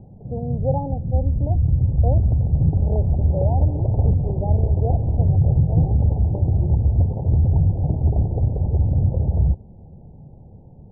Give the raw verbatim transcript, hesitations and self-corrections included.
Un gran ejemplo es recuperarme y cuidarme yo como persona.